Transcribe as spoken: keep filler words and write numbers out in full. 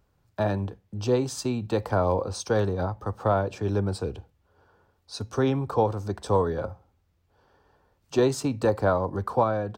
and J C Deco Australia Proprietary Limited. Supreme Court of Victoria. J C Deco required